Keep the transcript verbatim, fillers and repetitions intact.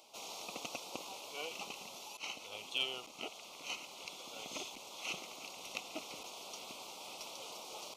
Okay. Thank you.